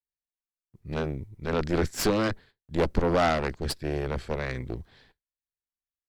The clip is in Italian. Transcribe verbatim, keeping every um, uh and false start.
nella direzione di approvare questi referendum.